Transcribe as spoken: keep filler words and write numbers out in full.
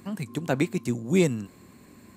thì chúng ta biết cái chữ win.